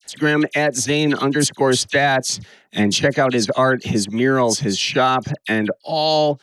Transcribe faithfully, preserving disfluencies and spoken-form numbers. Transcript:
Instagram at Zane underscore stats and check out his art, his murals, his shop, and all